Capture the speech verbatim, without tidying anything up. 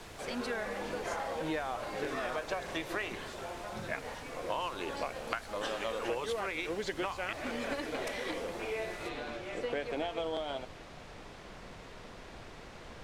It's in Germany. Yeah, yeah, but just be free. Yeah, only, but back no, no, no, it was free. It was a good no. sound. Let's another one.